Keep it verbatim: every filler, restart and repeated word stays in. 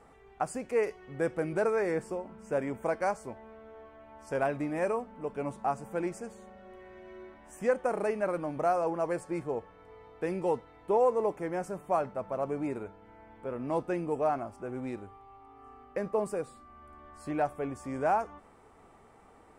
Así que depender de eso sería un fracaso. ¿Será el dinero lo que nos hace felices? Cierta reina renombrada una vez dijo: tengo todo lo que me hace falta para vivir, pero no tengo ganas de vivir. Entonces, si la felicidad